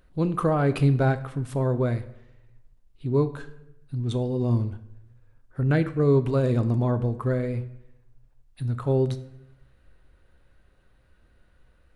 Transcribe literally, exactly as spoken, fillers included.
One cry came back from far away. He woke and was all alone. Her night robe lay on the marble grey. In the cold